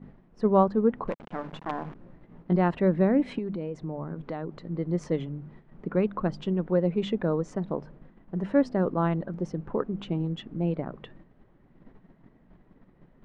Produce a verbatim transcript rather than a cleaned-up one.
Sir Walter would quit Kellynch Hall, and after a very few days more of doubt and indecision, the great question of whither he should go was settled, and the first outline of this important change made out.